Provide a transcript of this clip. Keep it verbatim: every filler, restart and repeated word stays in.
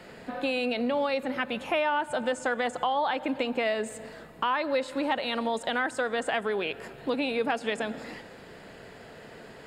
and noise and happy chaos of this service, all I can think is, I wish we had animals in our service every week. Looking at you, Pastor Jason.